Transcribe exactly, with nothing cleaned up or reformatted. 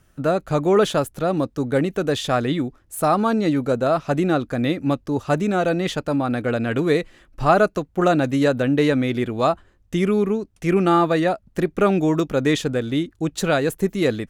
The ಖಗೋಳಶಾಸ್ತ್ರ ಮತ್ತು ಗಣಿತದ ಶಾಲೆಯು ಸಾಮಾನ್ಯ ಯುಗದ ಹದಿನಾಲ್ಕನೇ ಮತ್ತು ಹದಿನಾರನೇ ಶತಮಾನಗಳ ನಡುವೆ ಭಾರತಪ್ಪುಳ ನದಿಯ ದಂಡೆಯ ಮೇಲಿರುವ ತಿರೂರು ತಿರುನಾವಯ ತ್ರಿಪ್ರಂಗೋಡು ಪ್ರದೇಶದಲ್ಲಿ ಉಚ್ಛ್ರಾಯ ಸ್ಥಿತಿಯಲ್ಲಿತ್ತು.